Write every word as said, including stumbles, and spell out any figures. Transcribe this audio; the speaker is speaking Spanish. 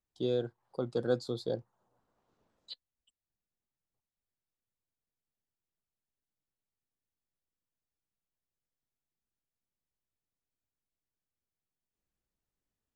cualquier, cualquier red social.